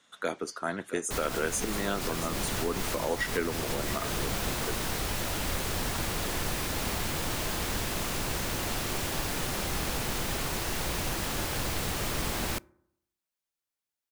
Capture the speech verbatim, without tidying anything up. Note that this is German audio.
gab es keine feste Adresse mehr, sondern es wurden für Ausstellungen Räume angemietet.